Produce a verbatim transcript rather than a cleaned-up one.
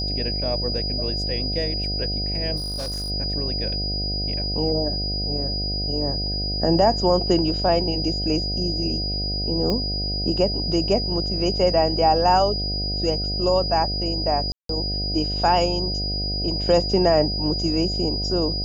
to get a job where they can really stay engaged. But if you can, that's that's really good. Yeah. Yeah, yeah, yeah. And that's one thing you find in this place easily. You know, you get they get motivated and they're allowed to explore that thing that, you know, they find interesting and motivating. So